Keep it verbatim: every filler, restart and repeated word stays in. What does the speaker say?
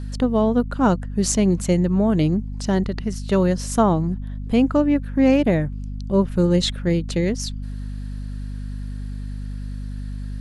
Last of all, the cock who sings in the morning chanted his joyous song, "Think of your Creator, O foolish creatures."